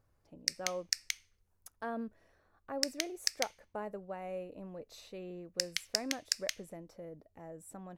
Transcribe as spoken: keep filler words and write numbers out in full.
ten years old. Um, I was really struck by the way in which she was very much represented as someone